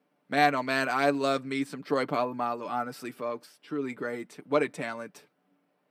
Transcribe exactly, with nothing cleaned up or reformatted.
Man, oh man, I love me some Troy Polamalu, honestly, folks. Truly great. What a talent.